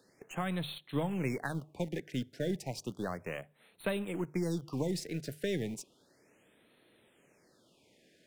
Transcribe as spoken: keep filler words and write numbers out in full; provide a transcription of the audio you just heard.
China strongly and publicly protested the idea, saying it would be a gross interference